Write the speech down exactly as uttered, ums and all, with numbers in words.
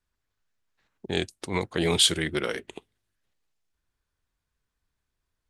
えっと、なんかよん種類ぐらい。